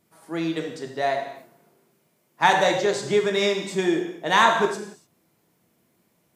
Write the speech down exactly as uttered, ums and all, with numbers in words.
freedom today. Had they just given in to an appetite